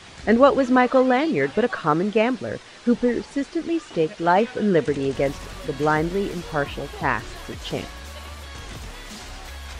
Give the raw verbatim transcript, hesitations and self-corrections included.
And what was Michael Lanyard but a common gambler who persistently staked life and liberty against the blindly impartial tasks of chance?